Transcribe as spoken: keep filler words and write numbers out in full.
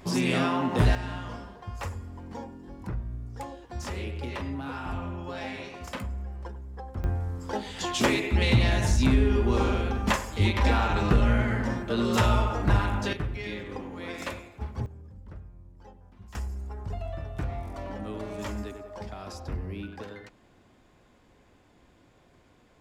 See on down, take it my way. Treat me as you would. You gotta learn to love, not to give away. Moving to Costa Rica.